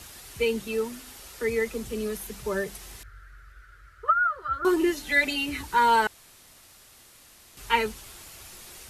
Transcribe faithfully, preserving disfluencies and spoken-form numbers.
Thank you for your continuous support Woo! along this journey. Uh, I've